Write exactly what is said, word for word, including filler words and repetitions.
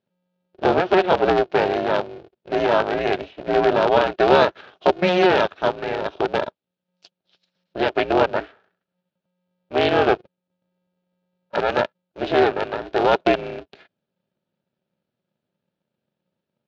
เราไม่ค่อยทำอะไรแปลกในยามในยามนี้ในเวลาว่างแต่ว่าฮอบบี้อยากทำในอนาคตอะอยากไปนวดนะไม่นวดแบบอันนั้นอะไม่ใช่แบบนั้นนะแต่ว่าเป็น